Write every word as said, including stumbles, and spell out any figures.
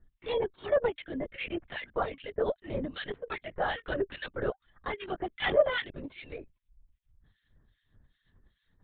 నేను కూడబెట్టుకున్న credit card పాయింట్లతో నేను మనసు పట్ట కారు కొనుక్కున్నప్పుడు అది ఒక కలలా అనిపించింది.